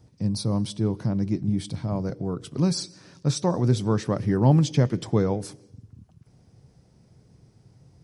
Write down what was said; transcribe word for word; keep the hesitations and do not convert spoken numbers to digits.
And so I'm still kind of getting used to how that works. But let's let's start with this verse right here. Romans chapter twelve.